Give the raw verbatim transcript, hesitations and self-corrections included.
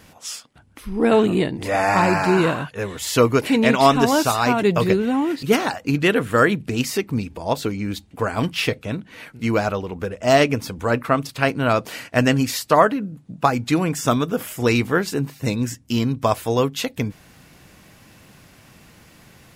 Brilliant yeah, idea. They were so good. Can you and on tell the us side, how to okay. do those? Yeah. He did a very basic meatball. So he used ground chicken. You add a little bit of egg and some breadcrumbs to tighten it up. And then he started by doing some of the flavors and things in buffalo chicken.